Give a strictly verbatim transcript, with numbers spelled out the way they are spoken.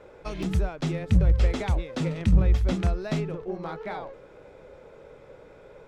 Up, yeah, estoy pegado. Yeah. Getting play from L A to Humacao.